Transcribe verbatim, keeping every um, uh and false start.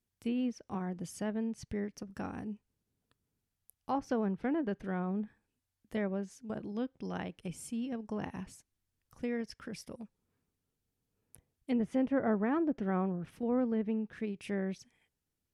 These are the seven spirits of God. Also in front of the throne, there was what looked like a sea of glass, clear as crystal. In the center around the throne were four living creatures,